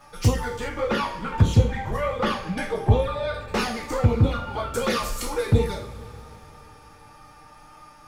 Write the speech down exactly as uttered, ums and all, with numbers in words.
Trigger give it out, lift the Chevy grill out, nigga bud. I be throwing up my dogs to that nigga.